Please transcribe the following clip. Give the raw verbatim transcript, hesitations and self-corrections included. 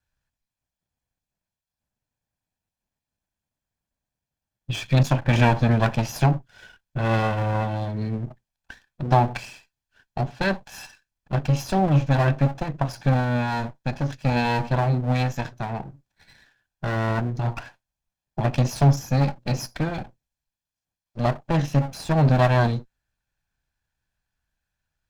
Je suis bien sûr que j'ai retenu la question. Euh, donc, en fait, la question, je vais la répéter parce que peut-être que- qu'elle a embrouillé certains. Euh, donc, la question c'est, est-ce que la perception de la réalité,